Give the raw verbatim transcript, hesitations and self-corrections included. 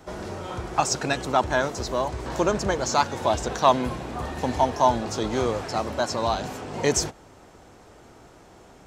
Us to connect with our parents as well. For them to make the sacrifice to come from Hong Kong to Europe to have a better life, it's